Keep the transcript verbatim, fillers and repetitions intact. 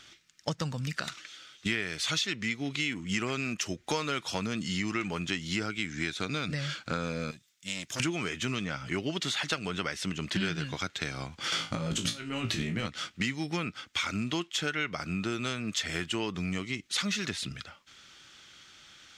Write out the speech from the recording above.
어떤 겁니까? 예, 사실 미국이 이런 조건을 거는 이유를 먼저 이해하기 위해서는 네. 어, 이 보조금 왜 주느냐, 요거부터 살짝 먼저 말씀을 좀 드려야 될 것 같아요. 어, 좀 설명을 드리면 미국은 반도체를 만드는 제조 능력이 상실됐습니다.